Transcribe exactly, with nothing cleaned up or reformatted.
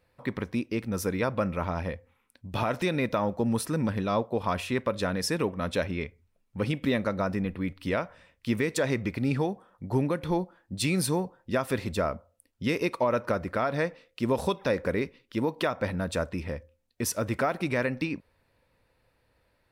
के प्रति एक नजरिया बन रहा है। भारतीय नेताओं को मुस्लिम महिलाओं को हाशिए पर जाने से रोकना चाहिए। वहीं प्रियंका गांधी ने ट्वीट किया कि वे चाहे बिकनी हो, घूंघट हो, जीन्स हो या फिर हिजाब, ये एक औरत का अधिकार है कि वो खुद तय करे कि वो क्या पहनना चाहती है। इस अधिकार की गारंटी